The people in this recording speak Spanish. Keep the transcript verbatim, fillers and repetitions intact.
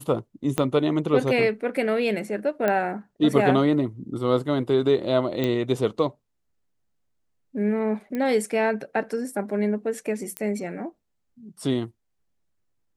está, instantáneamente lo sacan. Porque, porque no viene, ¿cierto? Para, o ¿Y por qué no sea, viene? Eso básicamente de, eh, eh, desertó. no, no, es que hart- hartos están poniendo pues que asistencia, ¿no? Sí.